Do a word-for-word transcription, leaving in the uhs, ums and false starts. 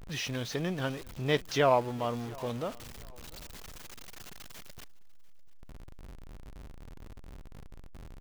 düşünüyorsun? Senin hani net cevabın var mı bu konuda?